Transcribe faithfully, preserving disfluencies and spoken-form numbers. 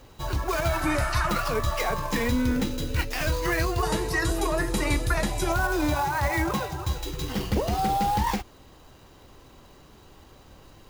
Well, we're out of captain. Everyone just wants a better life.